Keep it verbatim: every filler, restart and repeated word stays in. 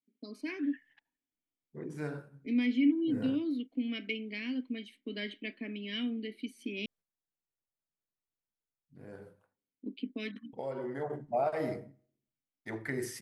calçada. Pois é. Imagina um idoso é. com uma bengala, com uma dificuldade para caminhar, um deficiente. É. O que pode... Olha, o meu pai, eu cresci